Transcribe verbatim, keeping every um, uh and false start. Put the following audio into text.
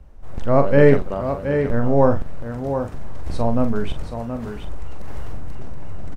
Oh, hey, oh, hey, there are more, there are more. It's all numbers, it's all numbers.